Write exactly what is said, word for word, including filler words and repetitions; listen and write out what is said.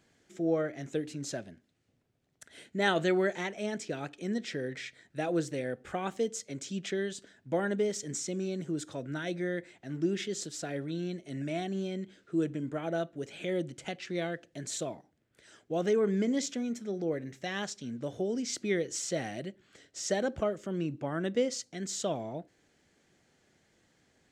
four and thirteen seven. Now there were at Antioch in the church that was there prophets and teachers, Barnabas and Simeon, who was called Niger, and Lucius of Cyrene, and Manaen, who had been brought up with Herod the Tetrarch, and Saul. While they were ministering to the Lord and fasting, the Holy Spirit said, "Set apart for me Barnabas and Saul